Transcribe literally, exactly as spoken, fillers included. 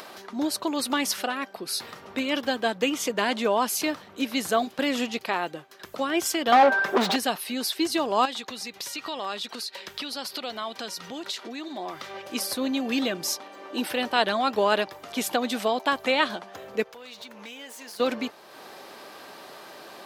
músculos mais fracos, perda da densidade óssea e visão prejudicada. Quais serão os desafios fisiológicos e psicológicos que os astronautas Butch Wilmore e Suni Williams enfrentarão agora que estão de volta à Terra, depois de meses orbitando?